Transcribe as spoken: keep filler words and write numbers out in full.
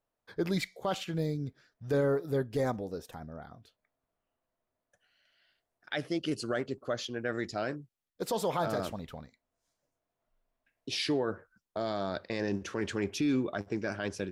at least questioning their their gamble this time around. I think it's right to question it every time. It's also hindsight's twenty twenty. Sure. Uh, and in twenty twenty-two, I think that hindsight